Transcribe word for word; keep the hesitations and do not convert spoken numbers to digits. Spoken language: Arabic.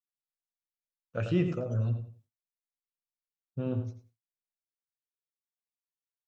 أكيد طبعا. مم.